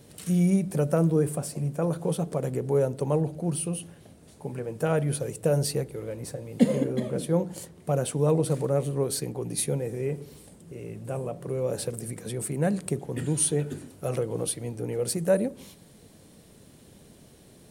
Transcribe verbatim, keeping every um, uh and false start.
y tratando de facilitar las cosas para que puedan tomar los cursos complementarios a distancia que organiza el Ministerio de Educación para ayudarlos a ponerlos en condiciones de eh, dar la prueba de certificación final que conduce al reconocimiento universitario.